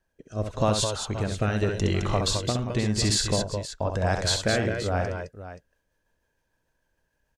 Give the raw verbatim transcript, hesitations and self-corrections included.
Of course, we can find the corresponding z-score or the x value, right?